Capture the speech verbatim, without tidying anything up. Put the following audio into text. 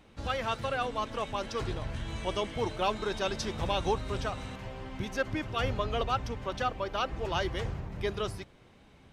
हाथ में आउ मात्र पांच दिन पदमपुर ग्राउंड रे चली घमाघोट प्रचार बीजेपी मंगलवार प्रचार मैदान को लाइबे केंद्र